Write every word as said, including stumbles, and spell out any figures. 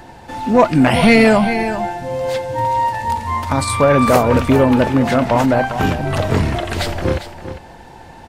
What in the hell? I swear to God, if you don't let me jump on that